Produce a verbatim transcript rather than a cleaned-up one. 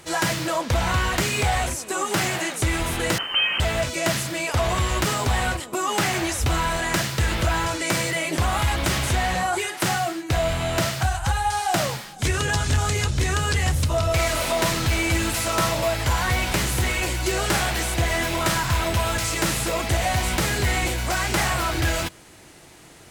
Like nobody else, the way that you flip, it gets me overwhelmed. But when you smile at the ground, it ain't hard to tell. You don't know, oh, oh, you don't know you're beautiful. If only you saw what I can see, you'll understand why I want you so desperately. Right now I'm looking